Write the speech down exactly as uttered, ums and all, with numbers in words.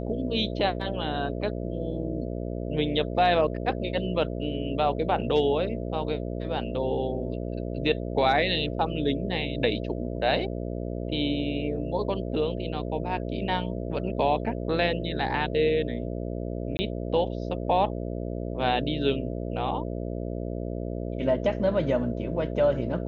cũng y chang là các mình nhập vai vào các nhân vật vào cái bản đồ ấy, vào cái, cái bản đồ diệt quái này, phăm lính này, đẩy trụ đấy. Thì mỗi con tướng thì nó có ba kỹ năng, vẫn có các lane như là a đê này, mid, top, support và đi rừng đó. Vậy là chắc nếu bây giờ mình chuyển qua chơi thì nó